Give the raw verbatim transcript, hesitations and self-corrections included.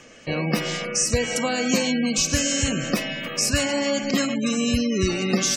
Свет твоей мечты, свет любви.